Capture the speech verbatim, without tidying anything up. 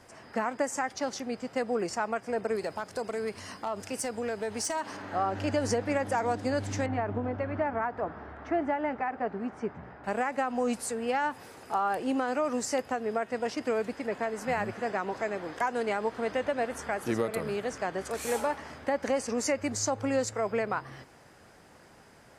გარდა სარჩელში მითითებული სამართლებრივი და ფაქტობრივი მტკიცებულებებისა, კიდევ ზეპირად წარმოადგინოთ ჩვენი არგუმენტები და რატომ. ჩვენ ძალიან კარგად ვიცით, რა გამოიწვია იმან, რომ რუსეთთან მიმართებაში დროებითი მექანიზმი არ იქნა გამოყენებული. კანონი ამოქმედა და მერე ცხრა წლის მერე მიიღეს გადაწყვეტილება და დღეს რუსეთი მსოფლიოს პრობლემა.